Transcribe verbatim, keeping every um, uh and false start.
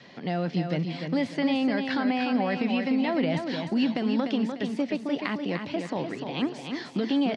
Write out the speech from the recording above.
I don't know if you've been listening or coming, or if you've even noticed, we've been looking specifically at the epistle readings, looking at